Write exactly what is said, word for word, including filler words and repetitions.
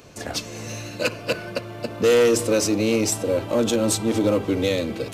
Destra, sinistra, oggi non significano più niente.